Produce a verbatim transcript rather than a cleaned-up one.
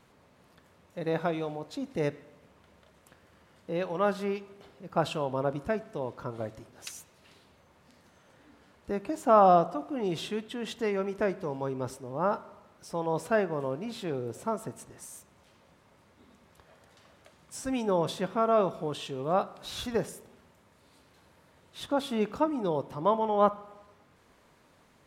礼拝を用いて同じ箇所を学びたいと考えています。で、今朝特に集中して読みたいと思いますのはその最後のにじゅうさん節です。罪の支払う報酬は死です。しかし神の賜物は